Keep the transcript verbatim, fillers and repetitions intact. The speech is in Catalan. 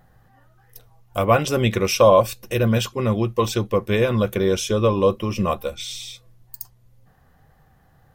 Abans de Microsoft, era més conegut pel seu paper en la creació del Lotus Notes.